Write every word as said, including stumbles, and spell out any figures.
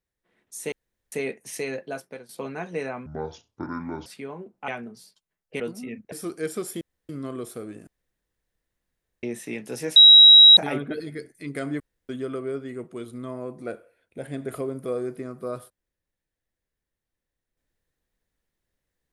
Se, se, se- las personas le dan más prelación a los que los Mm, occidentales. Eso, eso sí no lo sabía. Sí, sí, entonces No, hay en, ca- en ca- en cambio, cuando yo lo veo, digo, pues no, la, la gente joven todavía tiene todas